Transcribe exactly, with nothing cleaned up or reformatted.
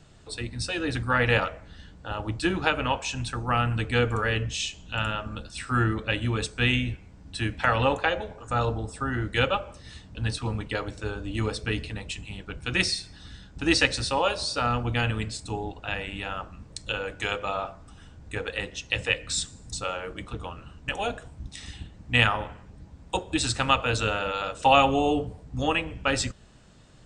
So you can see these are greyed out. Uh, we do have an option to run the Gerber Edge um, through a U S B to parallel cable available through Gerber, and that's when we go with the, the U S B connection here. But for this for this exercise, uh, we're going to install a, um, a Gerber Gerber Edge F X. So we click on Network. Now, oh, this has come up as a firewall warning, basically.